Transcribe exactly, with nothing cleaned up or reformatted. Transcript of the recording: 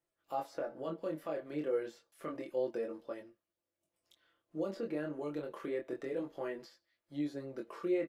offset one point five meters from the old datum plane. Once again, we're going to create the datum points using the create